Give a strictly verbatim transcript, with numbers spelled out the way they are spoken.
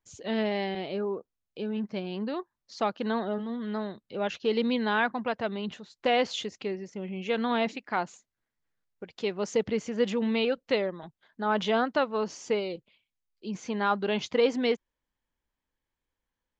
É, eu, eu entendo, só que não, eu não, não, eu acho que eliminar completamente os testes que existem hoje em dia não é eficaz, porque você precisa de um meio termo. Não adianta você ensinar durante três meses